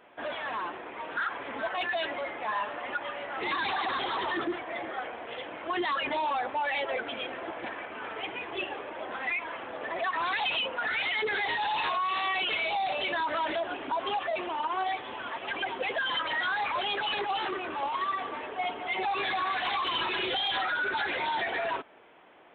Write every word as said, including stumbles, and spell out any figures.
Bakit thankful ka? Kulang, more, more energy. Energy! Ay, ay! Ay, ano ba? Ay! Sinakalo. Ate, okay, Mark. Ito, Mark. Ay, ito, Mark. Ito, Mark.